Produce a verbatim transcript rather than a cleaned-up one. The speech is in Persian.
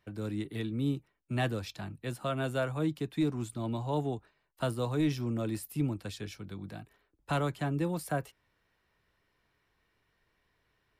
داری علمی نداشتن. اظهار نظرهایی که توی روزنامه‌ها و فضاهای ژورنالیستی منتشر شده بودن، پراکنده و سطحی